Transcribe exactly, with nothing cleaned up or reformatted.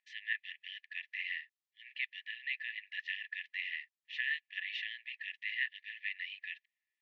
समय बर्बाद करते हैं, उनके बदलने का इंतजार करते हैं, शायद परेशान भी करते हैं अगर वे नहीं करते।